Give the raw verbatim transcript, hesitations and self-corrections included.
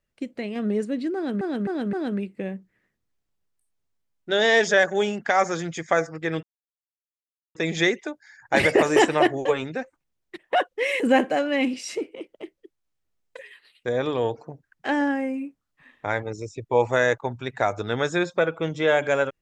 que tem a mesma dinâmica. Não é, já é ruim em casa, a gente faz porque não tem jeito, aí vai fazer isso na rua ainda. Exatamente. É louco. Ai. Ai, mas esse povo é complicado, né? Mas eu espero que um dia a galera